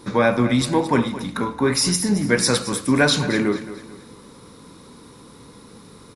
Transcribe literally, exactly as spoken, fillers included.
conservadurismo político coexisten diversas posturas sobre lo